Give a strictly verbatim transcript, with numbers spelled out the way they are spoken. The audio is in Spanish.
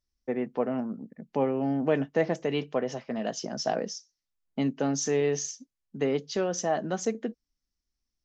estéril por un, por un, bueno, te deja estéril por esa generación, ¿sabes? Entonces, de hecho, o sea, no sé,